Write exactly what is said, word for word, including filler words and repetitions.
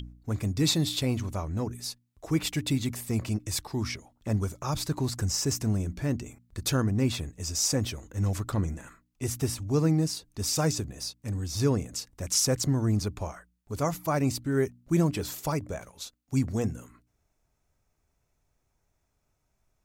When conditions change without notice, quick strategic thinking is crucial, and with obstacles consistently impending, determination is essential in overcoming them. It's this willingness, decisiveness, and resilience that sets Marines apart. With our fighting spirit, we don't just fight battles, we win them.